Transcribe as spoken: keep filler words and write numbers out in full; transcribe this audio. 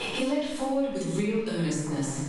He leaned forward with real earnestness.